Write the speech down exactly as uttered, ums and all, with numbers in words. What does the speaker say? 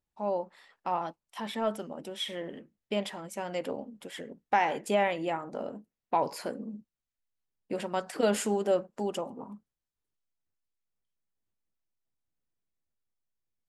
后啊，它是要怎么就是变成像那种就是摆件儿一样的保存？有什么特殊的步骤吗？